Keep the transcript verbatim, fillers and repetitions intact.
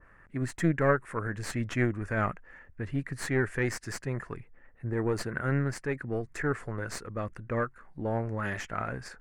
It was too dark for her to see Jude without, but he could see her face distinctly, and there was an unmistakable tearfulness about the dark, long-lashed eyes.